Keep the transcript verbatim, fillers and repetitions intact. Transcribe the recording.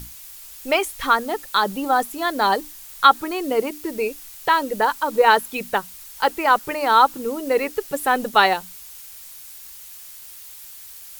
ਮੈਂ ਸਥਾਨਕ ਆਦਿਵਾਸੀਆਂ ਨਾਲ ਆਪਣੇ ਨਰਿਤ ਦੇ ਢੰਗ ਦਾ ਅਭਿਆਸ ਕੀਤਾ ਅਤੇ ਆਪਣੇ ਆਪ ਨੂੰ ਨਰਿਤ ਪਸੰਦ ਪਾਇਆ।